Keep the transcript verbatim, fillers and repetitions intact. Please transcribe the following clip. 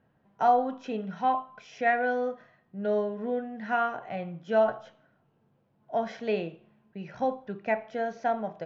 Ow Chin Hock, Cheryl Noronha and George Oehlers. We hope to capture some of the